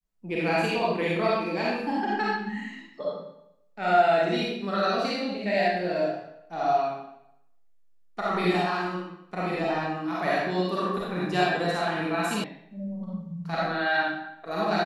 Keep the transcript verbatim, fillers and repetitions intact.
generasi kok brain rot gitu kan. Kok, uh, jadi menurut aku sih itu lebih kayak ke uh, perbedaan perbedaan apa ya kultur kerja berdasarkan generasi. Hmm. Karena pertama